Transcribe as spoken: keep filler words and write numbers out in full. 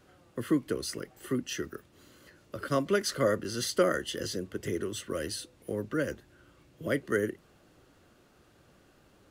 or fructose, like fruit sugar. A complex carb is a starch, as in potatoes, rice, or bread. White bread